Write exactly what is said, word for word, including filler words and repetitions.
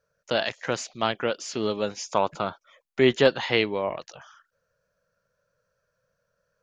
The actress Margaret Sullavan's daughter, Bridget Hayward.